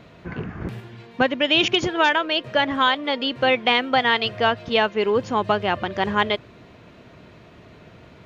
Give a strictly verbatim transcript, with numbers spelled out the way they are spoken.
मध्य प्रदेश के छिंदवाड़ा में कन्हान नदी पर डैम बनाने का किया विरोध, सौंपा ज्ञापन। कन्हान नदी